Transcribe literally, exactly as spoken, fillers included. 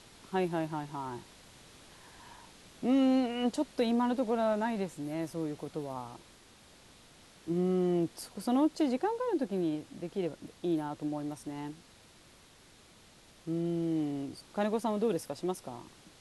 はいはいはいはい。うーん、ちょっと今のところはないですね、そういうことは。うーん、そそのうち時間がある時にできればいいなと思いますね。うーん、金子さんはどうですか、しますか？